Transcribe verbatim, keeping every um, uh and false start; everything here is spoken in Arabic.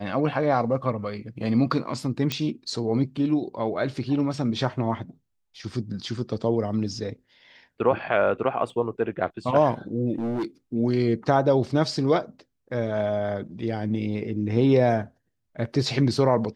يعني اول حاجه هي عربيه كهربائيه، يعني ممكن اصلا تمشي سبعمية كيلو او ألف كيلو مثلا بشحنه واحده. شوف ال- شوف التطور عامل ازاي. تروح آه، تروح اسوان وترجع في اه الشحن. و- و- وبتاع ده، وفي نفس الوقت آه يعني اللي هي بتشحن بسرعه،